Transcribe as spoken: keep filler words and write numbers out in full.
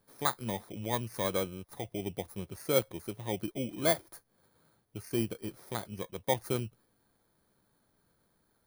flatten off one side over the top or the bottom of the circle. So if I hold the Alt left, you'll see that it flattens up the bottom.